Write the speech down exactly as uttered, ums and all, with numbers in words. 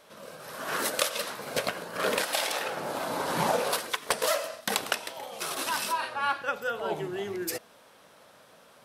Like a reaver.